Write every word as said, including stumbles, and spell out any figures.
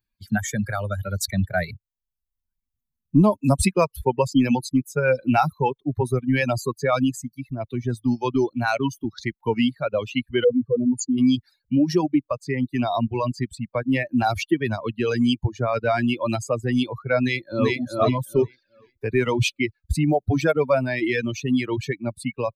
i v našem Královéhradeckém kraji? No, například v oblastní nemocnice Náchod upozorňuje na sociálních sítích na to, že z důvodu nárůstu chřipkových a dalších virových onemocnění můžou být pacienti na ambulanci, případně návštěvy na oddělení, požádání o nasazení ochrany úst a nosu, tedy roušky. Přímo požadované je nošení roušek například